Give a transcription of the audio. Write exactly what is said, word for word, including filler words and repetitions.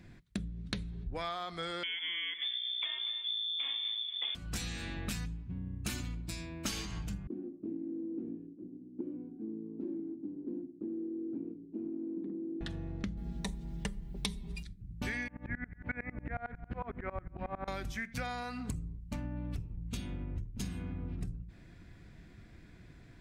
Why me? Did you think I forgot what you done?